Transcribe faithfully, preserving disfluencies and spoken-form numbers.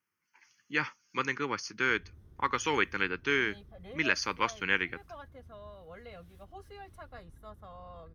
jah, ma teen kõvasti tööd, aga soovitan leida töö, millest saad vastu energiat.